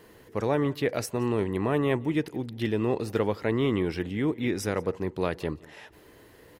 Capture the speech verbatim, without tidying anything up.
В парламенте основное внимание будет уделено здравоохранению, жилью и заработной плате.